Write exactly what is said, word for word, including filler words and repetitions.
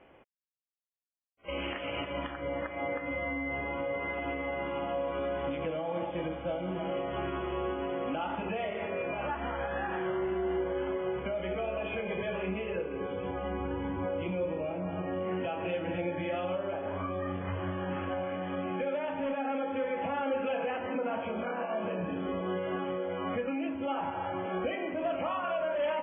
You can always see the sun. Not today. So because I shook it Beverly Hills, you know the one. Got everything will be alright. They'll ask me about how much of your time is left. Ask them about your mind. Because in this life, things that are hard.